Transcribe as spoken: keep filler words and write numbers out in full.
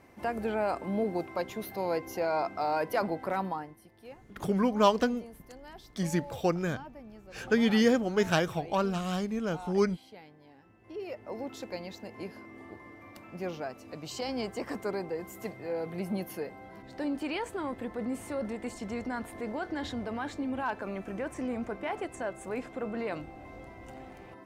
Также могут почувствовать тягу к романтике. คุมลูกน้องตั้งกี่สิบคนน่ะแล้วอยู่ดีให้ผมไปขายของออนไลน์นี่แหละคุณ И лучше, конечно, их держать. Обещания те, которые дают близнецы. Что интересного преподнесет две тысячи девятнадцатый год нашим домашним ракам? Не придется ли им попятиться от своих проблем?